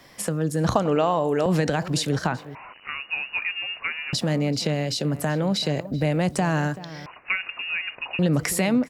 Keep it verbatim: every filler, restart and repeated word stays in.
אבל זה נכון, הוא לא, הוא לא עובד רק בשבילך. ממש מעניין ש, שמצאנו שבאמת ה... למקסם